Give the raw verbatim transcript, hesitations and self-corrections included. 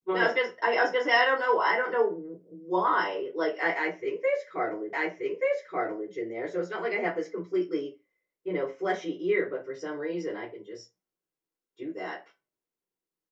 Go No, I was ahead. gonna I I was gonna say, I don't know I don't know w why, like, I I think there's cartilage I think there's cartilage in there, so it's not like I have this completely, you know, fleshy ear, but for some reason, I can just do that.